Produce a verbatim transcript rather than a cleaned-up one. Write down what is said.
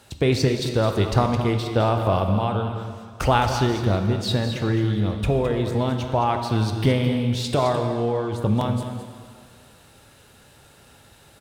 space age stuff, the atomic age stuff, uh, modern, classic, uh, mid-century, you know, toys, lunch boxes, games, Star Wars, the months.